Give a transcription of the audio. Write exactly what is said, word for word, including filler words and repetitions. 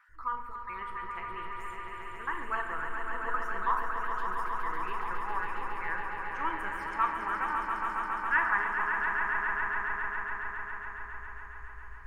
Conflict management techniques. Glenn Weber, who works in loss prevention security for Warren Care, joins us to talk more about